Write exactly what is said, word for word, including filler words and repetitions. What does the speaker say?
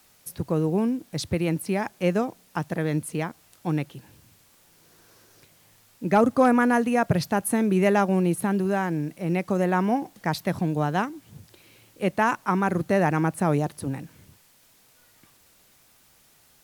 eztuko dugun esperientzia edo atrebentzia honekin. Gaurko emanaldia prestatzen bidelagun izan dudan Eneko Delamo Kastejongoa da, eta hamar urte daramatza Oiartzunen.